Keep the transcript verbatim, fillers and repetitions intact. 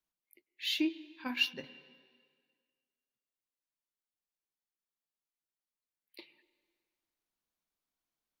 și H D.